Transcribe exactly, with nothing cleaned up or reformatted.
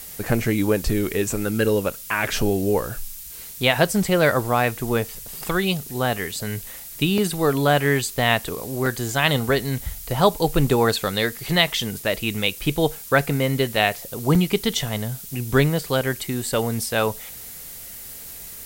the country you went to is in the middle of an actual war. Yeah, Hudson Taylor arrived with three letters, and these were letters that were designed and written to help open doors for him. They were connections that he'd make. People recommended that when you get to China, you bring this letter to so-and-so.